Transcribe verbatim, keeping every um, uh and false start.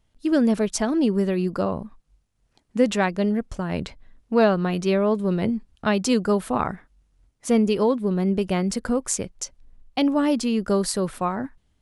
You will never tell me whither you go." The dragon replied, "Well, my dear old woman, I do go far." Then the old woman began to coax it. "And why do you go so far?"